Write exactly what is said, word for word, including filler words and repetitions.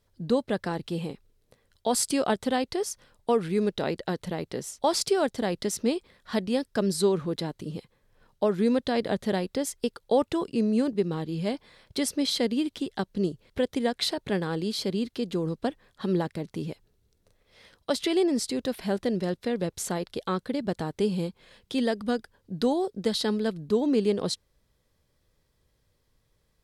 दो प्रकार के हैं, ऑस्टियोआर्थराइटिस और रूमेटॉइड अर्थराइटिस। ऑस्टियोआर्थराइटिस में हड्डियां कमज़ोर हो जाती हैं और रूमेटॉइड अर्थराइटिस एक ऑटो इम्यून बीमारी है जिसमें शरीर की अपनी प्रतिरक्षा प्रणाली शरीर के जोड़ों पर हमला करती है। Australian institute of health and welfare website के आंकड़े बताते हैं कि लगभग दो दशमलव दो मिलियन